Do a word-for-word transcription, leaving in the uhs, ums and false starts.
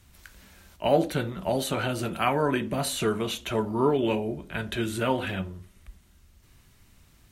Alton also has an hourly bus service to Ruurlo and to Zelhem.